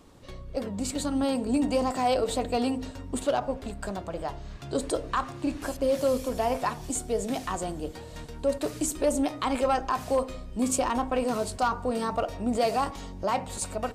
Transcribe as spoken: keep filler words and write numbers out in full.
एक डिस्क्रिप्शन में एक लिंक दे रखा है वेबसाइट का लिंक, उस पर आपको क्लिक करना पड़ेगा। दोस्तों आप क्लिक करते हैं तो दोस्तों डायरेक्ट आप इस पेज में आ जाएंगे। दोस्तों इस पेज में आने के बाद आपको नीचे आना पड़ेगा। दोस्तों आपको यहाँ पर मिल जाएगा लाइव सब्सक्राइबर